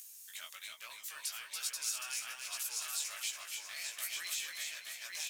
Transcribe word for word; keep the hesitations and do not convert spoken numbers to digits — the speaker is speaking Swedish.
company known for timeless design, thoughtful construction, and free shipping.